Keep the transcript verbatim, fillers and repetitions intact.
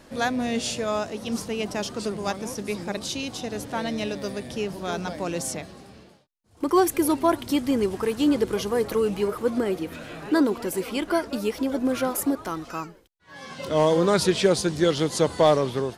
Проблемою, що їм стає тяжко добувати собі харчі через танення льодовиків на полюсі. Миколаївський зоопарк – єдиний в Україні, де проживають троє білих ведмедів. Нанук та Зефірка і їхня ведмежа Сметанка. У нас зараз содержиться пара взрослих.